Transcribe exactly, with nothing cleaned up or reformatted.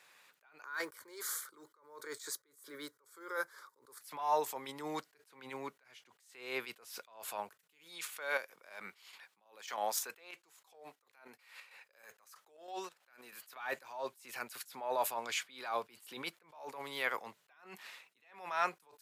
Dann ein Kniff, Luka Modric ein bisschen weiter führen und auf das Mal von Minute zu Minute hast du gesehen, wie das anfängt zu greifen, ähm, mal eine Chance dort auf Konter, dann äh, das Goal, dann in der zweiten Halbzeit haben sie auf das Mal angefangen, das Spiel auch ein bisschen mit dem Ball dominieren und dann in dem Moment, wo du